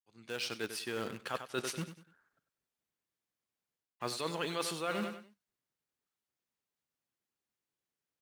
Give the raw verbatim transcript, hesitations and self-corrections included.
Und an der Stelle jetzt hier einen Cut setzen. Hast du sonst noch irgendwas zu sagen?